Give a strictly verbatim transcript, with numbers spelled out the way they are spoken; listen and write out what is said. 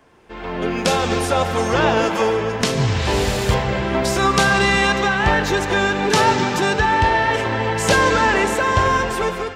And diamonds are forever. So many adventures couldn't happen today. So many songs with